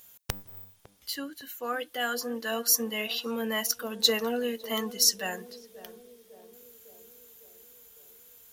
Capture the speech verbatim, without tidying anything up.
Two to four thousand dogs and their human escort generally attend this event.